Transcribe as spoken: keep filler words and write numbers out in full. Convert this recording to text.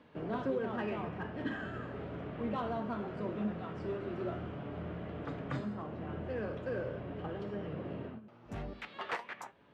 那是为了拍给你看。我一大道上的时候，我就很想吃的是这个蜂巢虾，这个这个好像是很有名的。